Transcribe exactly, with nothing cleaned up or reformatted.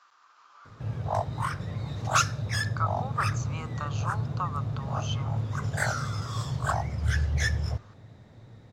Какого цвета? Желтого тоже.